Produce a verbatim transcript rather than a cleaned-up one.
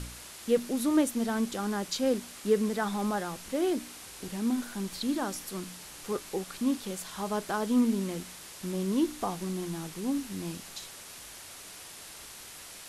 եւ ուզում ես նրան ճանաչել եւ նրա համար ապրել, ուրեմն խնդրիր Աստծուն, որ օգնի քեզ հավատարիմ լինել մենիկ պահ ունենալու մեջ։